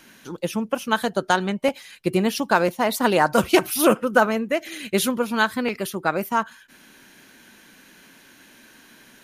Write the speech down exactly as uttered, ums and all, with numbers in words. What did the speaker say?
es un personaje totalmente que tiene su cabeza, es aleatoria absolutamente, es un personaje en el que su cabeza